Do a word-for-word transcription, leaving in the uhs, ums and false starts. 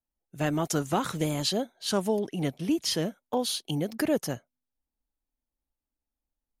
Wy moatte wach wêze, sawol yn it lytse as yn it grutte.